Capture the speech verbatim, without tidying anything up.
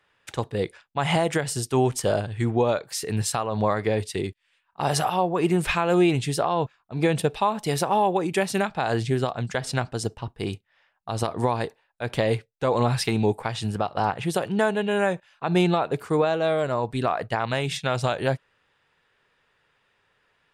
topic. My hairdresser's daughter, who works in the salon where I go to, I was like, oh, what are you doing for Halloween? And she was like, oh, I'm going to a party. I was like, oh, what are you dressing up as? And she was like, I'm dressing up as a puppy. I was like, right, okay, don't want to ask any more questions about that. She was like, no, no, no, no. I mean like the Cruella, and I'll be like a Dalmatian. I was like, yeah.